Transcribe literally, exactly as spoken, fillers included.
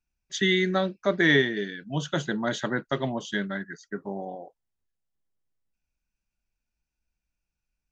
ちなんかでもしかして前喋ったかもしれないですけど、